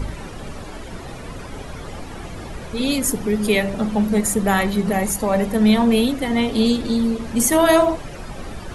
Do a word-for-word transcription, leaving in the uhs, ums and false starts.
Isso, porque a, a complexidade da história também aumenta, né? E, e isso eu